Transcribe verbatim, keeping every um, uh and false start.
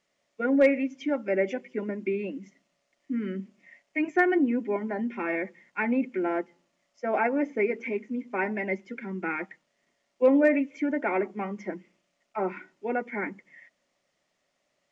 One way leads to a village of human beings. Hmm. Since I'm a newborn vampire, I need blood. So I will say it takes me five minutes to come back. One way leads to the Garlic Mountain. Ah, what a prank.